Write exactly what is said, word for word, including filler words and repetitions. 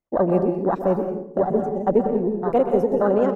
واولادي واحفادي قابلت قابلت كل كانت زوجتي الاولانيه